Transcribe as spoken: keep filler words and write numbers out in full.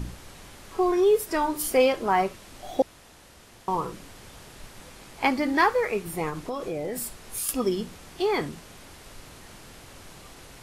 Please don't say it like hold on. And another example is sleep in.